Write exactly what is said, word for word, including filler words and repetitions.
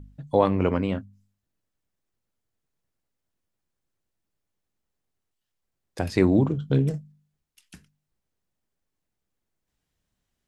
o Anglomanía. ¿Estás seguro, soy yo?